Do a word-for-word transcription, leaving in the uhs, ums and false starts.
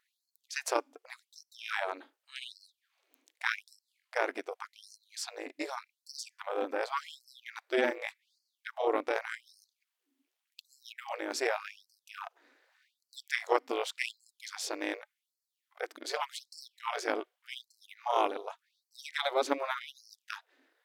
sit sä oot niin ajan kärki, kärki tota kiinnissä, niin ihan käsittämätöntä, ja se on hinnattu jengi, ja Puur on tehnyt duunia siellä, ja koettu tuossa kisassa, niin että silloin kun se oli siellä maalilla, se oli vaan semmoinen, että